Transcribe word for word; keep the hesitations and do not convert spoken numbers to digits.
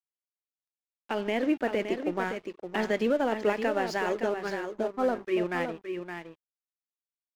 El nervi patètic humà es deriva de la placa basal del mesenquima embrionari.